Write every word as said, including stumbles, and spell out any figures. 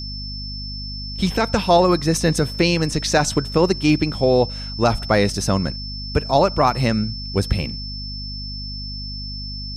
He thought the hollow existence of fame and success would fill the gaping hole left by his disownment, but all it brought him was pain.